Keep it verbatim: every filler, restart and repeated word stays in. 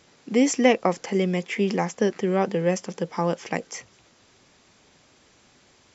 this lack of telemetry lasted throughout the rest of the powered flight